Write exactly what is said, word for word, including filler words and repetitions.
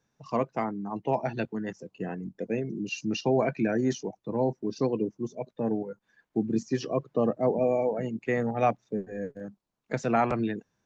خرجت عن عن طوع اهلك وناسك، يعني انت فاهم، مش مش هو اكل عيش واحتراف وشغل وفلوس اكتر و... وبرستيج اكتر او او او ايا كان، وهلعب في كاس العالم